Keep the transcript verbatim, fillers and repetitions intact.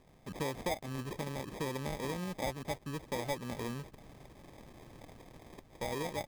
until it's set, and you just want to make sure the motor rings. I haven't tested this, so I hope the motor rings. So yeah, that